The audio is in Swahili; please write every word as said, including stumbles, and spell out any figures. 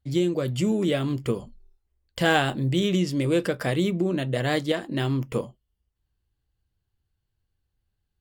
jengwa juu ya mto. Taa mbili zimeweka karibu na daraja na mto.